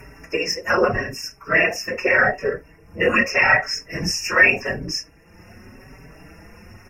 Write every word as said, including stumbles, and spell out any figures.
These elements grants the character new attacks and strengthens